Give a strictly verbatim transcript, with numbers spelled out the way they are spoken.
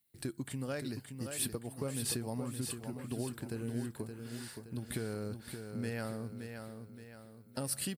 aucune règle, aucune et règle, tu sais pas pourquoi, mais c'est vraiment le truc le plus drôle que t'as jamais vu, quoi. Donc, euh, mais un, mais un, un script